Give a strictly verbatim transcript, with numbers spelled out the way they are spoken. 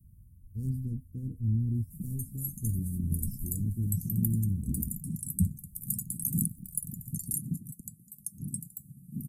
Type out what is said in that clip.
Es doctor honoris causa por la Universidad La Salle Madrid.